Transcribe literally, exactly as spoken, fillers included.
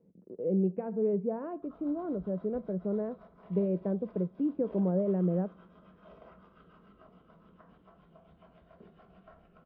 en mi caso yo decía, ay, qué chingón, o sea, si una persona de tanto prestigio como Adela me da